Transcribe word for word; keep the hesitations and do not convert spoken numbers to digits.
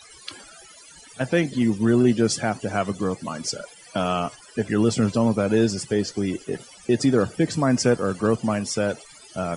I think you really just have to have a growth mindset. Uh, if your listeners don't know what that is, it's basically it, it's either a fixed mindset or a growth mindset. Uh,